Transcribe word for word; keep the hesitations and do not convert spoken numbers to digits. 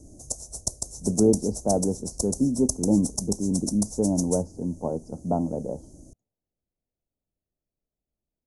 The bridge established a strategic link between the eastern and western parts of Bangladesh.